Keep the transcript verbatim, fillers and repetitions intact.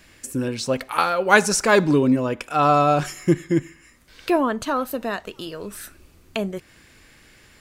And they're just like, uh, why is the sky blue? And you're like, uh... Go on, tell us about the eels. And the...